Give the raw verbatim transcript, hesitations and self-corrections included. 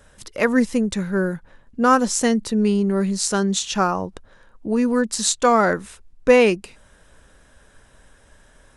everything to her, not a cent to me nor his son's child. We were to starve, beg.